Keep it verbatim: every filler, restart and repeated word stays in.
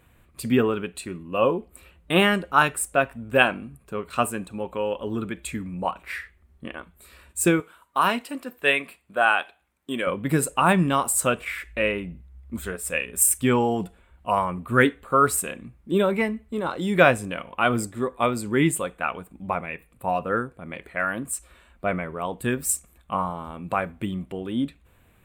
to be a little bit too low, and I expect them, to Kazu and Tomoko, a little bit too much. Yeah. So I tend to think that, you know, because I'm not such a, what should I say, skilled, um, great person. You know, again, you know, you guys know, I was gr- I was raised like that with by my father, by my parents, by my relatives, um, by being bullied.